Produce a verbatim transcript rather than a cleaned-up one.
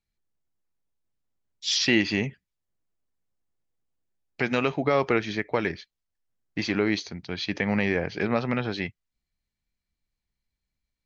Sí, sí. Pues no lo he jugado, pero sí sé cuál es. Y sí lo he visto, entonces sí tengo una idea. Es, es más o menos así.